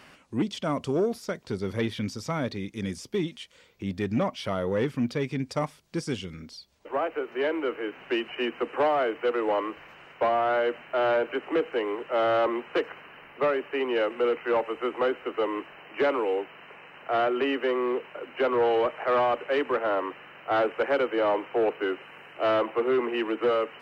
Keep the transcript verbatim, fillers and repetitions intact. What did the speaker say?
reached out to all sectors of Haitian society in his speech, he did not shy away from taking tough decisions. Right at the end of his speech, he surprised everyone by uh, dismissing um, six very senior military officers, most of them generals, uh, leaving General Herard Abraham as the head of the armed forces, um, for whom he reserved